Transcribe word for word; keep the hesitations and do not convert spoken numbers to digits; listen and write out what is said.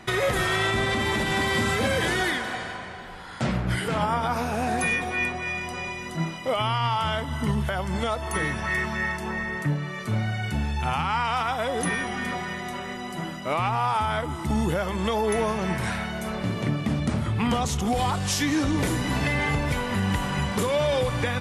I, I who have nothing, I, I who have no one, must watch you go down.